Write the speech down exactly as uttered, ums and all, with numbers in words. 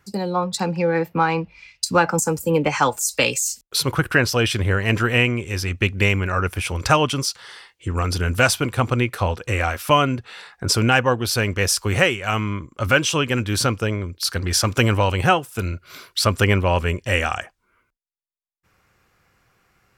He's been a long-time hero of mine to work on something in the health space. Some quick translation here. Andrew Ng is a big name in artificial intelligence. He runs an investment company called A I Fund. And so Nyborg was saying basically, hey, I'm eventually going to do something. It's going to be something involving health and something involving A I.